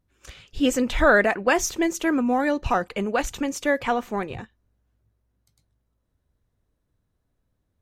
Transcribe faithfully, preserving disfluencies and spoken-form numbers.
He is interred at Westminster Memorial Park in Westminster, California.